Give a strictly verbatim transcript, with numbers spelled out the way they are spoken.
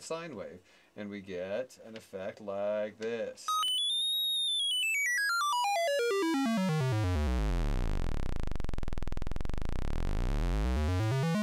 sine wave, and we get an effect like this.